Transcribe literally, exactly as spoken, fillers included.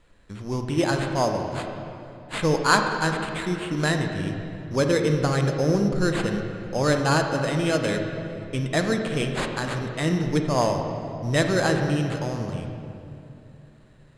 will be as follows. So act as to true humanity, whether in thine own person or in that of any other, in every case as an end withal, never as means only.